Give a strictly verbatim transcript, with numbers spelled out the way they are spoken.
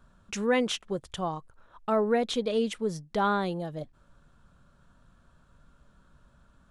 drenched with talk. Our wretched age was dying of it.